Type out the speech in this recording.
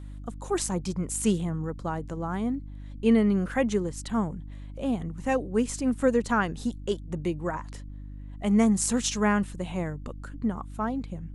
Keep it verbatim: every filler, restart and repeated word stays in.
"Of course I didn't see him," replied the lion, in an incredulous tone, and, without wasting further time, he ate the big rat, and then searched around for the hare, but could not find him.